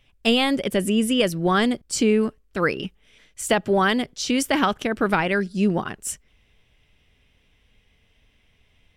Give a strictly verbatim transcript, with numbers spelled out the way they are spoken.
And it's as easy as one, two, three. Step one, choose the healthcare provider you want.